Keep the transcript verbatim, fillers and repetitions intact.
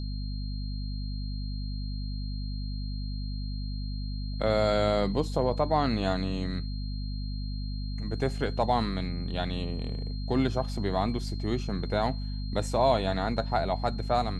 أه بص، هو طبعا يعني بتفرق طبعا من يعني كل شخص بيبقى عنده السيتويشن بتاعه. بس اه يعني عندك حق، لو حد فعلا